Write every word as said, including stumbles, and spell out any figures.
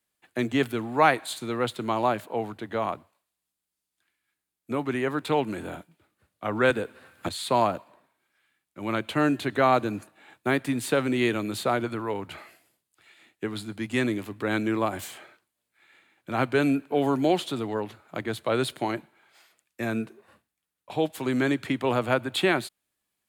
and give the rights to the rest of my life over to God. Nobody ever told me that. I read it. I saw it. And when I turned to God in nineteen seventy-eight on the side of the road, it was the beginning of a brand new life. And I've been over most of the world, I guess, by this point, and hopefully many people have had the chance.